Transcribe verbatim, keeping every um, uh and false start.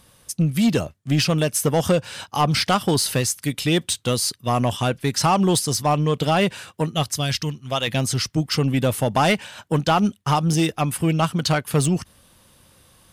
wieder, wie schon letzte Woche, am Stachus festgeklebt. Das war noch halbwegs harmlos, das waren nur drei und nach zwei Stunden war der ganze Spuk schon wieder vorbei. Und dann haben sie am frühen Nachmittag versucht,